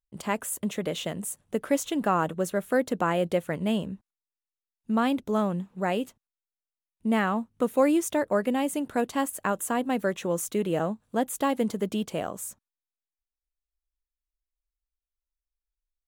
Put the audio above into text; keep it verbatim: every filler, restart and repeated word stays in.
texts and traditions, the Christian God was referred to by a different name. Mind blown, right? Now, before you start organizing protests outside my virtual studio, let's dive into the details.